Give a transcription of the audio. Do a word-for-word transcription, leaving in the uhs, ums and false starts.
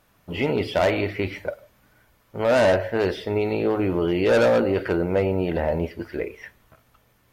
Werǧin yesɛa yir tikta, neɣ ahat ad as-nini ur yebɣi ara ad yexdem ayen yelhan i tutlayt.